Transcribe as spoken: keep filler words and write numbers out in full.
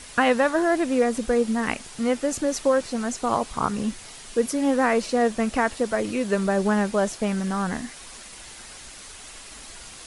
I have ever heard of you as a brave knight, and if this misfortune must fall upon me, would sooner that I should have been captured by you than by one of less fame and honor.